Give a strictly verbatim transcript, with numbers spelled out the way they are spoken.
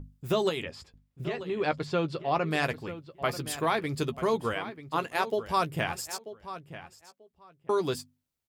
The latest. Get the latest. new episodes Get automatically episodes by subscribing to the program on Apple Podcasts. Apple Podcasts. For list-